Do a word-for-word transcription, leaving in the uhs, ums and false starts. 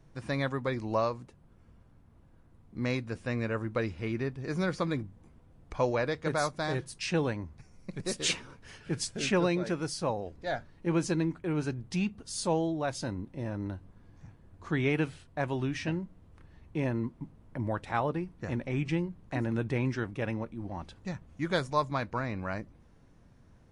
the thing everybody loved made the thing that everybody hated? Isn't there something poetic it's, about that? It's chilling. It's ch- it's chilling like, to the soul. Yeah. It was an it was a deep soul lesson in creative evolution, in immortality, yeah. in aging, and in the danger of getting what you want. Yeah. You guys love my brain, right?